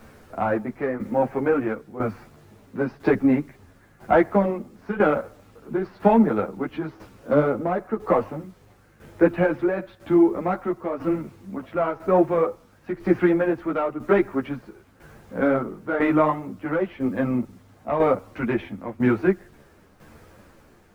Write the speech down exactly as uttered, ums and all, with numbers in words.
I became more familiar with this technique. I consider this formula, which is a microcosm that has led to a macrocosm which lasts over sixty-three minutes without a break, which is a very long duration in our tradition of music.